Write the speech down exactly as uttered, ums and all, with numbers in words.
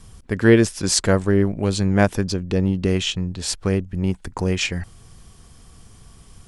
The greatest discovery was in methods of denudation displayed beneath the glacier.